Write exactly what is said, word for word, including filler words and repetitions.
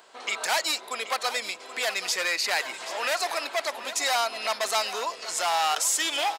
Hitaji kunipata mimi pia ni mshereheshaji. Unaweza kunipata kupitia namba zangu za simu